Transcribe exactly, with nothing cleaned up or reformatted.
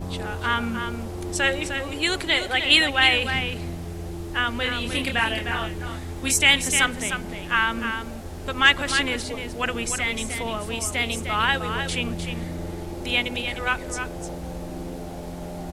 Um, um, so if you look at it, like either way, um, whether you think about it or not, we stand for something. Um, but my question is, what are we standing for? Are we standing by? Are we watching the enemy corrupt?